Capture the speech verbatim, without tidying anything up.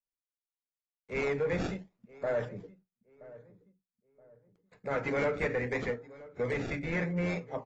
E dovessi... Vai avanti. No, ti volevo chiedere invece, dovessi dirmi